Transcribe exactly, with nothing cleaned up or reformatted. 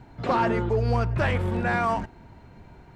Body, but one thing from now.